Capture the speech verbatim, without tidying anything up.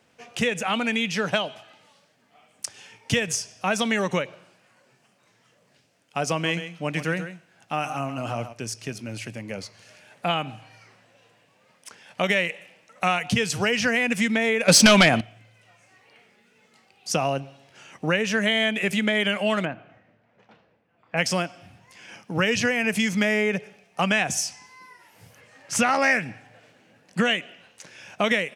Kids, I'm gonna need your help. Kids, eyes on me real quick. Eyes on me, on me. one, two, One, three. Two, three. Uh, I don't know how this kids ministry thing goes. Um, okay, uh, kids, raise your hand if you made a snowman. Solid. Raise your hand if you made an ornament. Excellent. Raise your hand if you've made a mess. Solid. Great. Okay,